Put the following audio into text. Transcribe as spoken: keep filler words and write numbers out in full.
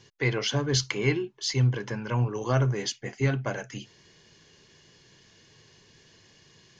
pero sabes que él siempre tendrá un lugar de especial para ti.